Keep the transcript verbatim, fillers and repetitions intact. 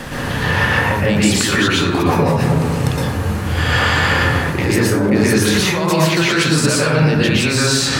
and being spiritually lukewarm. Is the, is the two of these churches the seven that Jesus